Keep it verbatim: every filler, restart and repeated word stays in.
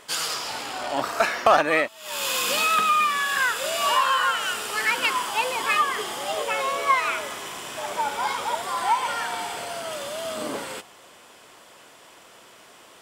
อ๋อนี่